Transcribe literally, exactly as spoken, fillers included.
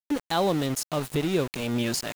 elements of video game music.